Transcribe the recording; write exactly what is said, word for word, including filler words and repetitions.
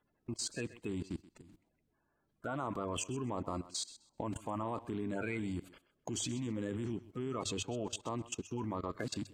tants käib teisiti. Tänapäeva surmatants on fanaatiline reiv, kus inimene visub pöörases hoos tantsu surmaga käsi